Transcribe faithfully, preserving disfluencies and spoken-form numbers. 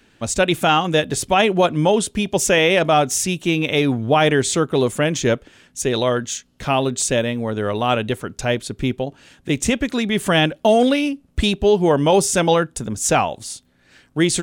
A study found that despite what most people say about seeking a wider circle of friendship, say a large college setting where there are a lot of different types of people, they typically befriend only people who are most similar to themselves. Research